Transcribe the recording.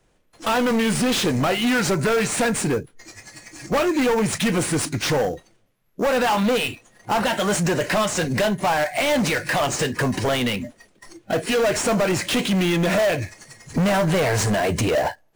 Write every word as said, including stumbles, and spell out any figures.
I'm a musician. My ears are very sensitive. Why did he always give us this patrol? What about me? I've got to listen to the constant gunfire and your constant complaining. I feel like somebody's kicking me in the head. Now there's an idea.